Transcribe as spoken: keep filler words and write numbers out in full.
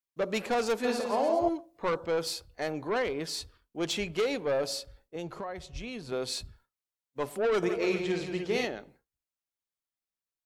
but because of his own purpose and grace, which he gave us in Christ Jesus before the ages began.